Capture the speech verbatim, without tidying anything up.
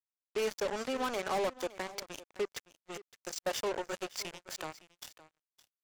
He is the only one in all of Japan to be equipped with the special overhead seating storage.